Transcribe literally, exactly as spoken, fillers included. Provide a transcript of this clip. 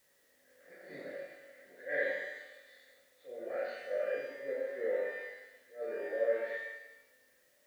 So last time we went through a rather large